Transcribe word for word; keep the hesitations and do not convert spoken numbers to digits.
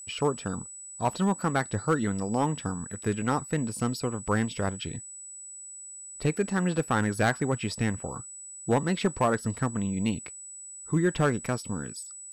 short term, often will come back to hurt you in the long term if they do not fit into some sort of brand strategy. Take the time to define exactly what you stand for. What makes your products and company unique? Who your target customer is?